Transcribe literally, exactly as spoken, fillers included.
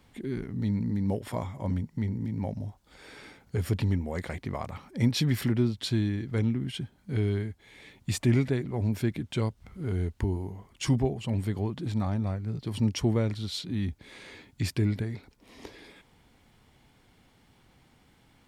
øh, min, min morfar og min, min, min mormor. Øh, fordi min mor ikke rigtig var der. Indtil vi flyttede til Vanløse øh, i Stilledal, hvor hun fik et job øh, på Tuborg, så hun fik råd til sin egen lejlighed. Det var sådan en toværelses i, i Stilledal.